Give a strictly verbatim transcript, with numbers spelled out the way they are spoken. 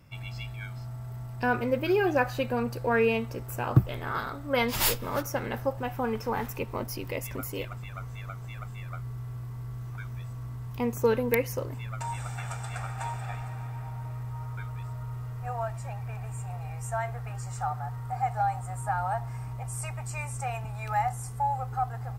Um, and the video is actually going to orient itself in uh, landscape mode, so I'm going to flip my phone into landscape mode so you guys can see it. And it's loading very slowly. You're watching B B C News. I'm Babita Sharma. The headlines are sour. It's Super Tuesday in the U S. Four Republican